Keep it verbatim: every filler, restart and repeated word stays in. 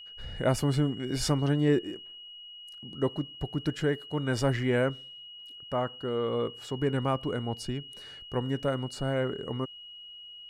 Já si myslím, samozřejmě, dokud, pokud to člověk jako nezažije, tak v sobě nemá tu emoci. Pro mě ta emoce je